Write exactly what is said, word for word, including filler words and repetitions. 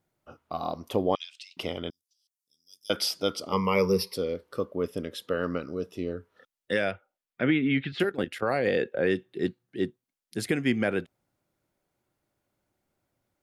um, to one F T cannon. That's that's on my list to cook with and experiment with here. Yeah. I mean, you can certainly try it. It it it it's gonna be meta